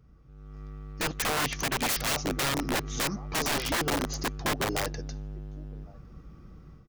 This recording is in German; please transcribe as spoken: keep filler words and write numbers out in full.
Irrtümlich wurde die Straßenbahn mit samt Passagieren ins Depot geleitet.